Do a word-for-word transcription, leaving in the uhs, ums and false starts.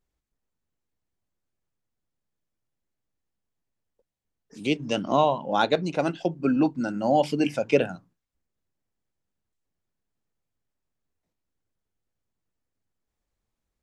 جدا اه، وعجبني كمان حب اللبنى ان هو فضل فاكرها.